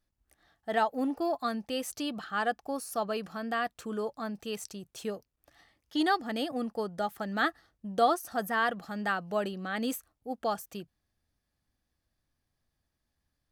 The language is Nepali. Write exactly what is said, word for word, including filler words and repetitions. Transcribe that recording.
र उनको अन्त्येष्टि भारतको सबैभन्दा ठुलो अन्त्येष्टि थियो किनभने उनको दफनमा दस हजारभन्दा बढी मानिस उपस्थित